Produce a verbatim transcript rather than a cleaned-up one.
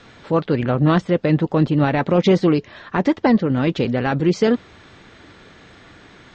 eforturilor noastre pentru continuarea procesului, atât pentru noi, cei de la Bruxelles,